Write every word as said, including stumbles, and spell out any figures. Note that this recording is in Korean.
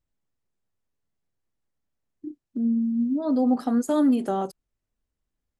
음, 어, 너무 감사합니다.